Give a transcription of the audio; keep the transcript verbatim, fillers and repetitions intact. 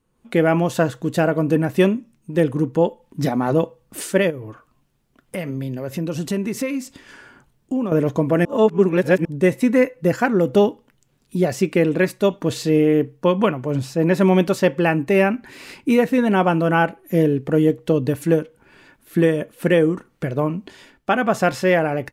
que vamos a escuchar a continuación del grupo llamado Freud. En mil novecientos ochenta y seis, uno de los componentes burgueses decide dejarlo todo y así que el resto, pues, eh, pues bueno, pues en ese momento se plantean y deciden abandonar el proyecto de Fleur, Fleur, Freud, perdón, para pasarse a la